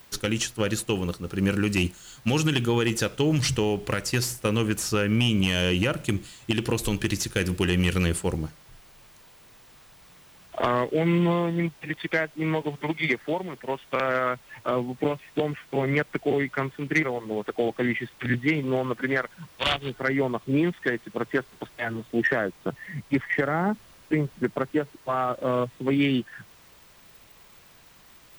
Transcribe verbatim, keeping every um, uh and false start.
количество арестованных, например, людей. Можно ли говорить о том, что протест становится менее ярким или просто он перетекает в более мирные формы? Он перетекает немного в другие формы, просто вопрос в том, что нет такого концентрированного такого количества людей, но, например, в разных районах Минска эти протесты постоянно случаются. И вчера, в принципе, протест по своей